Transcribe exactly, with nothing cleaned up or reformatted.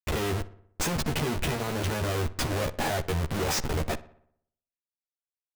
So, since the cave came on his radar to what happened yesterday,